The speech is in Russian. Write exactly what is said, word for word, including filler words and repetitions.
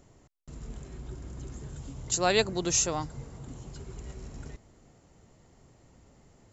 человек будущего